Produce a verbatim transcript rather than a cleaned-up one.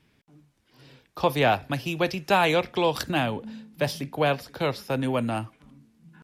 Cofia, mae hi wedi dau o'r gloch naw, felly gwerth cwrdd â nhw yna.